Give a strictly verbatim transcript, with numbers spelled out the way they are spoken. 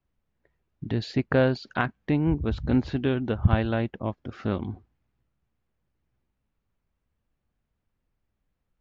DeSica's acting was considered the highlight of the film.